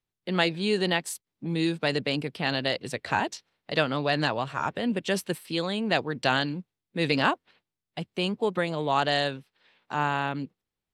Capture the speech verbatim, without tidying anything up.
in my view, the next move by the Bank of Canada is a cut. I don't know when that will happen, but just the feeling that we're done moving up, I think will bring a lot of um,